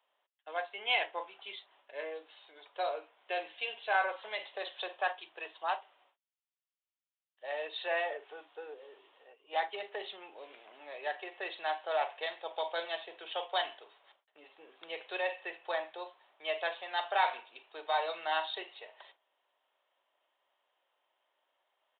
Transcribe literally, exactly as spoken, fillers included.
No właśnie nie, bo widzisz, yy, to, ten film trzeba rozumieć też przez taki pryzmat, yy, że to, to, jak jesteś jak jesteś nastolatkiem, to popełnia się dużo błędów. Niektóre z tych błędów nie da się naprawić i wpływają na życie.